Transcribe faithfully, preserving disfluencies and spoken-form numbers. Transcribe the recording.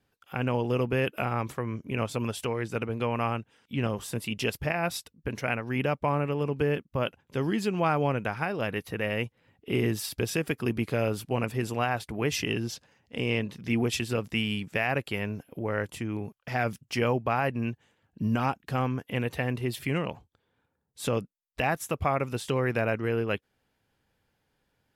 I know a little bit um, from, you know, some of the stories that have been going on, you know, since he just passed. Been trying to read up on it a little bit. But the reason why I wanted to highlight it today is specifically because one of his last wishes and the wishes of the Vatican were to have Joe Biden not come and attend his funeral. So that's the part of the story that I'd really like.